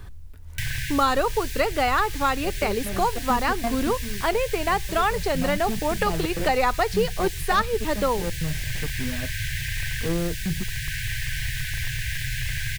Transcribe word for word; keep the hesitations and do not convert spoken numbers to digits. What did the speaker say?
મારો પુત્ર ગયા અઠવાડિયે ટેલિસ્કોપ દ્વારા ગુરુ અને તેના ત્રણ ચંદ્રનો ફોટો ક્લિક કર્યા પછી ઉત્સાહિત હતો.